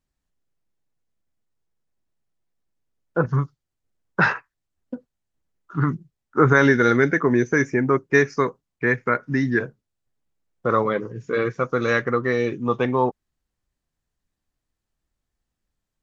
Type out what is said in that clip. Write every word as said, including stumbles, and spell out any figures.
O sea, literalmente comienza diciendo queso, quesadilla. Pero bueno, ese- esa pelea creo que no tengo.